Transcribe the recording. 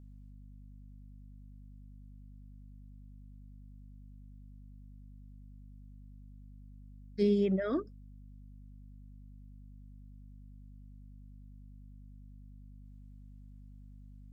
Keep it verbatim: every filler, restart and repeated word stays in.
Sí, ¿no?